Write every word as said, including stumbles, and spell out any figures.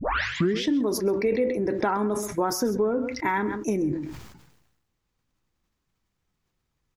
Rüschen was located in the town of Wasserburg am Inn.